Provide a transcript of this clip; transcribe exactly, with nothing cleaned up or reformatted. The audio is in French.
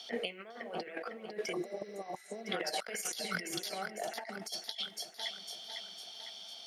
est membre de la communauté Bourgoin-Franc de la presqu'île de Guérande Atlantique.